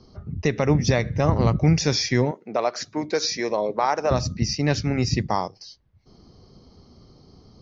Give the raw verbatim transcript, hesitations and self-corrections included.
Té per objecte la concessió de l'explotació del bar de les piscines municipals.